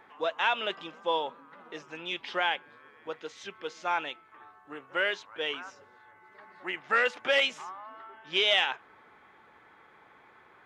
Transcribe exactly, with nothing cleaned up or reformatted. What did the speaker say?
What I'm looking for is the new track with the supersonic reverse bass. Reverse bass? Yeah.